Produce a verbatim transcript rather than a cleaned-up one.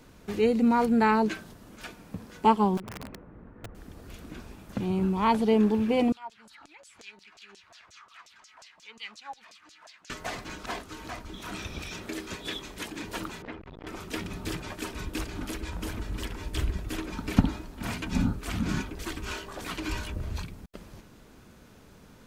Elim aldığında aldım. Bakalım. Ee, hazır hem bul benim.